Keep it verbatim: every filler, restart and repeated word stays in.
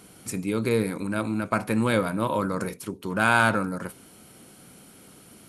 el sentido que una, una parte nueva, ¿no? O lo reestructuraron, lo